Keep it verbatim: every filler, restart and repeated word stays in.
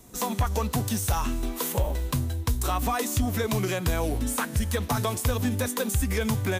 Sans pas compte pour qui ça fort. Travail si vous voulez mon rené. Ça dit qu'un pas gangster vin test M si grain nous plein.